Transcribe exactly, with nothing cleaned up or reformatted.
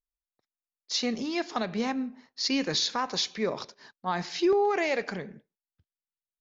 Tsjin ien fan 'e beammen siet in swarte spjocht mei in fjoerreade krún.